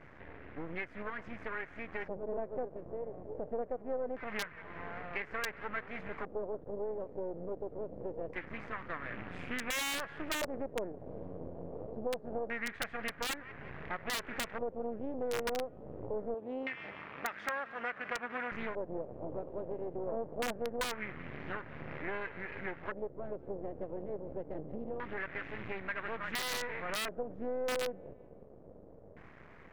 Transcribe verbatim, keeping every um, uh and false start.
Vous venez souvent ici sur le site de... Ça fait la, ça fait la quatrième année. Très bien. Quels sont les traumatismes qu'on peut retrouver dans ce motocross présent? C'est puissant quand même. Souvent, souvent des épaules. Souvent, souvent des luxations d'épaule. Après, il y a toute la traumatologie, mais là, aujourd'hui, par chance, on n'a que de la traumatologie, on va dire. On va croiser les doigts. On croise les doigts, oui. Donc, le, le, le premier point, lorsque vous intervenez, vous faites un bilan de la personne qui a eu malheureusement... Voilà, donc j'ai...